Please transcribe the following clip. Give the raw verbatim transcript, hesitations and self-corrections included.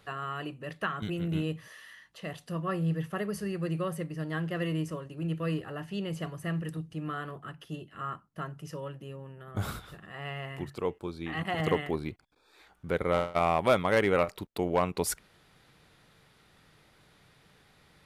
la libertà, Mm, mm, mm. quindi certo, poi per fare questo tipo di cose bisogna anche avere dei soldi, quindi poi alla fine siamo sempre tutti in mano a chi ha tanti soldi, un, cioè, Purtroppo sì, purtroppo eh, sì. Verrà, beh, magari verrà tutto quanto